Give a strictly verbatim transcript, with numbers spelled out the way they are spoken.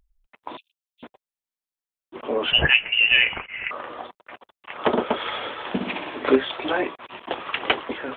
This light has